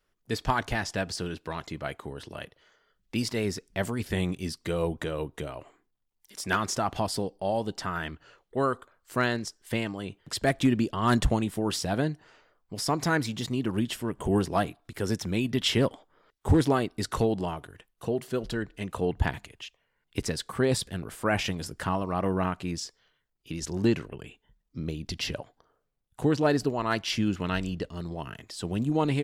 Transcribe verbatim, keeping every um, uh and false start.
This podcast episode is brought to you by Coors Light. These days, everything is go, go, go. It's nonstop hustle all the time. Work, friends, family, expect you to be on twenty-four seven? Well, sometimes you just need to reach for a Coors Light because it's made to chill. Coors Light is cold lagered, cold filtered, and cold packaged. It's as crisp and refreshing as the Colorado Rockies. It is literally made to chill. Coors Light is the one I choose when I need to unwind. So when you want to hit